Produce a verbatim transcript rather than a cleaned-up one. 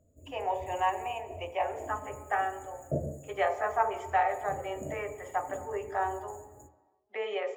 que emocionalmente ya lo está afectando, que ya esas amistades realmente te están perjudicando, ve y es